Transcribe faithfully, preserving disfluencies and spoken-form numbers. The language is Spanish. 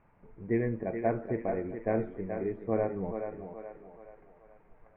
Deben tratarse para evitar su ingreso a la atmósfera.